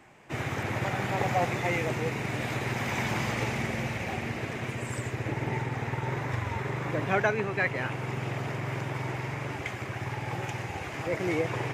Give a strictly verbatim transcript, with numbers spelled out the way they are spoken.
गड्ढा उड्ढा भी हो गया क्या? देख लिए।